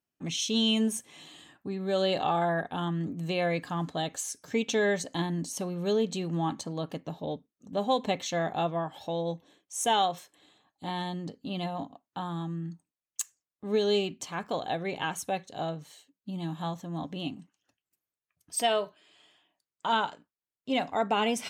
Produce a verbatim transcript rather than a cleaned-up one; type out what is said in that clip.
machines. We really are um, very complex creatures. And so we really do want to look at the whole, the whole picture of our whole self and, you know, um, really tackle every aspect of, you know, health and well-being. So, uh, you know, our bodies